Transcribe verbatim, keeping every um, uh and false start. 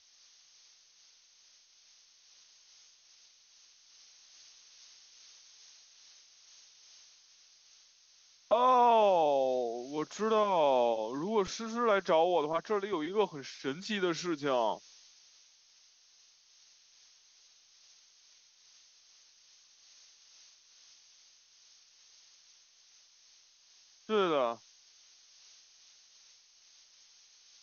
哦，我知道，如果诗诗来找我的话，这里有一个很神奇的事情。对的。